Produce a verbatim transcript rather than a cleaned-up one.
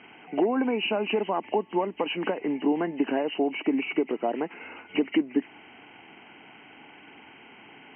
gold में इस साल सिर्फ आपको ट्वेल्व परसेंट का इम्प्रूवमेंट दिखा है फोर्ब्स की लिस्ट के प्रकार में, जबकि